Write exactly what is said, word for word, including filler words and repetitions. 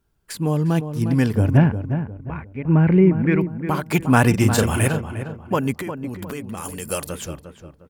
मलमा किनमेल गर्दा पाकेट मारले मेरो पाकेट मारिदिन्छ भनेर म निकै उद्वेगमा आउने गर्दछु।